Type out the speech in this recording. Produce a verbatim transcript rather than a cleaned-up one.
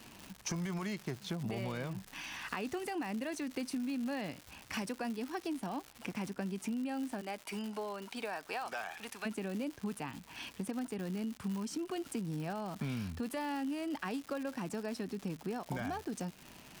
준비물이 있겠죠. 뭐 네. 뭐예요? 아이 통장 만들어줄 때 준비물 가족관계 확인서, 그 가족관계 증명서나 등본 필요하고요. 네. 그리고 두 번째로는 도장, 그리고 세 번째로는 부모 신분증이에요. 음. 도장은 아이 걸로 가져가셔도 되고요. 엄마 네. 도장.